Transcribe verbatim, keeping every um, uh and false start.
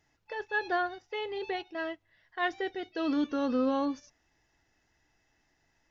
Kasada seni bekler, her sepet dolu dolu olsun.